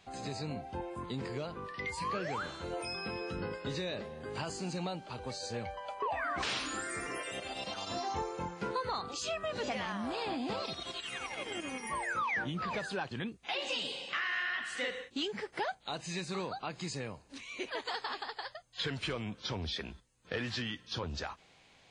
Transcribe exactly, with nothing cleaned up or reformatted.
붓은 잉크가 색깔별로. 이제 다 쓴 색만 바꿔 쓰세요. 어머, 실물보다 낫네. 잉크값을 아끼는 엘지 아트젯. 잉크값? 아트젯으로 아끼세요. 챔피언 정신 엘지전자.